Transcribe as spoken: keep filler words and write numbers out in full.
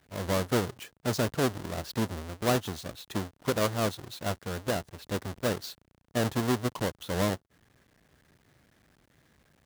of our village, as I told you last evening, obliges us to quit our houses after a death has taken place, and to leave the corpse alone.